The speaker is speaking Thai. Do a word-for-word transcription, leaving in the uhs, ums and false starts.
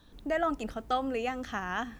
ได้ลองกินข้าวต้มหรือยังคะ